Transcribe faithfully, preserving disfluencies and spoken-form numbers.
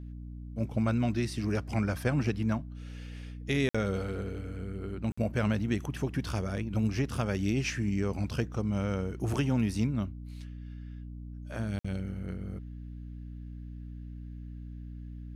Donc on m'a demandé si je voulais reprendre la ferme, j'ai dit non. Et euh, donc mon père m'a dit bah, écoute, il faut que tu travailles. Donc j'ai travaillé, je suis rentré comme euh, ouvrier en usine. Euh,